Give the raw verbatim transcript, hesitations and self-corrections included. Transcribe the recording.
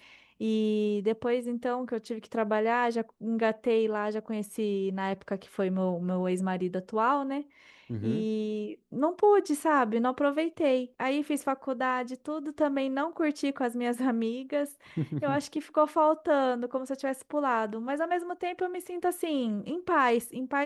E depois, então, que eu tive que trabalhar, já engatei lá, já conheci na época que foi meu, meu ex-marido atual, né? Uhum. E não pude, sabe? Não aproveitei. Aí fiz faculdade, tudo também não curti com as minhas amigas. Eu acho que ficou faltando, como se eu tivesse pulado. Mas ao mesmo tempo eu me sinto assim, em paz, em paz